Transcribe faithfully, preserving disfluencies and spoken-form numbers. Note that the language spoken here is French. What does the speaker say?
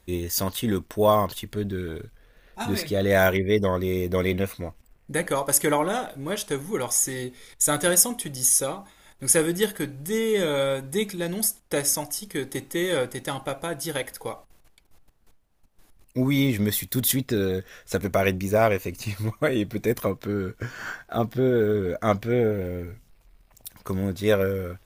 et senti le poids un petit peu de, Ah de ce qui ouais. allait arriver dans les, dans les neuf mois. D'accord, parce que alors là, moi je t'avoue, alors c'est c'est intéressant que tu dises ça. Donc ça veut dire que dès, euh, dès que l'annonce, t'as senti que t'étais euh, t'étais un papa direct, quoi. Oui, je me suis tout de suite, euh, ça peut paraître bizarre effectivement, et peut-être un peu, un peu, euh, un peu, euh, comment dire, euh,